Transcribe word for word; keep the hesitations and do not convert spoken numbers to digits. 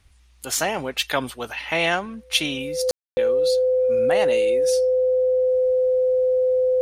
The sandwich comes with ham, cheese, tomatoes, mayonnaise.